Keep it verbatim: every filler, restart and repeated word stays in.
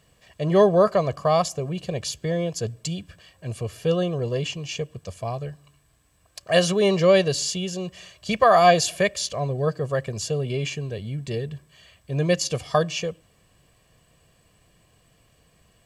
and your work on the cross that we can experience a deep and fulfilling relationship with the Father. As we enjoy this season, keep our eyes fixed on the work of reconciliation that you did in the midst of hardship,